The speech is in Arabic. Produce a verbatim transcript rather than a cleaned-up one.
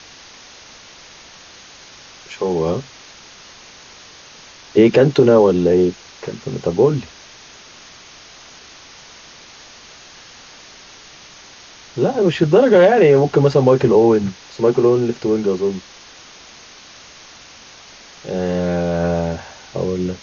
مش هو ها؟ ايه كانتونا ولا ايه؟ كانتونا، طب قول لي. لا مش الدرجة يعني، ممكن مثلا مايكل اوين، بس مايكل اوين ليفت وينج اظن. آه، اقول لك